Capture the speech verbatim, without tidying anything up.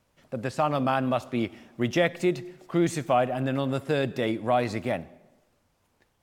that the Son of Man must be rejected, crucified, and then on the third day rise again.